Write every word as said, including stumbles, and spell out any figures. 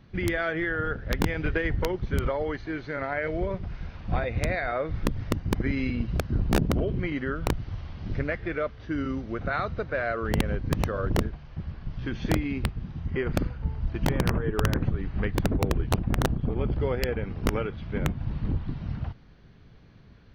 Be out here again today, folks, as it always is in Iowa. I have the voltmeter connected up to, without the battery in it to charge it, to see if the generator actually makes some voltage. So let's go ahead and let it spin.